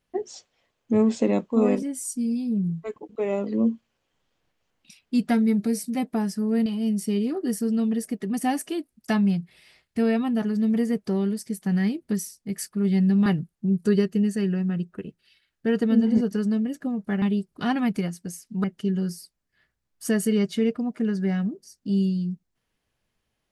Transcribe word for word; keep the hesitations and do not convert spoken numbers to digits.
Me gustaría poder Oye, sí. recuperarlo. Y también, pues, de paso, en, en serio, de esos nombres que te... ¿Sabes qué? También te voy a mandar los nombres de todos los que están ahí, pues, excluyendo Manu. Tú ya tienes ahí lo de Marie Curie. Pero te mando los Ujú. otros nombres como para Marie... Ah, no, mentiras, pues, para que los... O sea, sería chévere como que los veamos y,